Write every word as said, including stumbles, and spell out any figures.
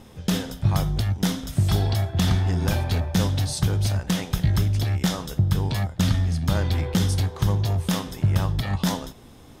In apartment number four, he left a don't disturb sign hanging neatly on the door. His mind begins to crumble from the alcohol.